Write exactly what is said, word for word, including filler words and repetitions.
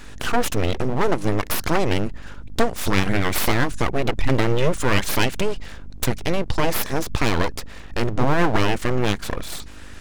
cursed me, and one of them exclaiming, "Don't flatter yourself that we depend on you for our safety," took any place as pilot, and bore away from Naxos.